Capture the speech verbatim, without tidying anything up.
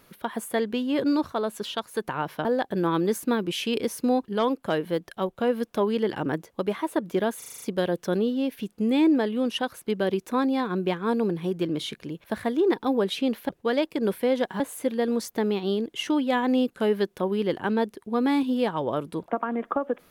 الفحص سلبية إنه خلص الشخص تعافى. هلأ إنه عم نسمع بشيء اسمه لونج كوفيد أو كوفيد طويل الأمد، وبحسب دراسة بريطانية في اثنين مليون شخص ببريطانيا عم بيعانوا من هيدي المشكلة. فخلينا أول شيء نفهم، ولكن نفاجأ هسر للمستمعين شو يعني كوفيد طويل الأمد وما هي عوارضه. طبعا الكوفيد